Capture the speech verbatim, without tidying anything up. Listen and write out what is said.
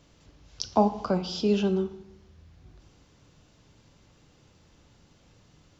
окко хижина